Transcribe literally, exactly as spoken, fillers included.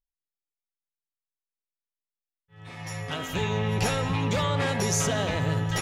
I think I'm gonna be sad.